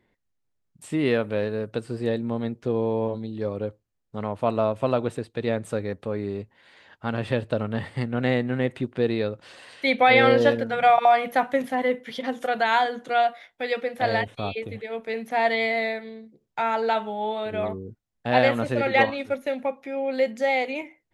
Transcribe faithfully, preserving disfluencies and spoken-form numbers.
Sì, vabbè, penso sia il momento migliore. No, no, falla, falla questa esperienza che poi a una certa non è, non è- non è più periodo. Sì, poi a una certa Eh, dovrò iniziare a pensare più che altro ad altro, poi devo pensare eh, alla tesi, infatti, devo pensare mm, al lavoro. sì. È una Adesso serie sono di gli anni cose. forse un po' più leggeri.